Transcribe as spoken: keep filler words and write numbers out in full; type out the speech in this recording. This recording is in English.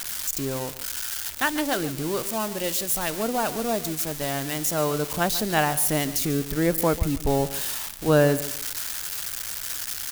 still not necessarily do it for them, but it's just like, what do I what do I do for them? And so the question that I sent to three or four people was,